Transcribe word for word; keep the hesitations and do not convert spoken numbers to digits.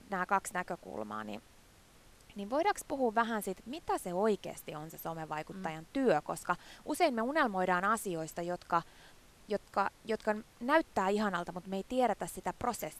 nämä kaksi näkökulmaa, niin, niin voidaanko puhua vähän siitä, mitä se oikeasti on se somevaikuttajan mm. työ, koska usein me unelmoidaan asioista, jotka, jotka, jotka näyttää ihanalta, mutta me ei tiedetä sitä prosessia.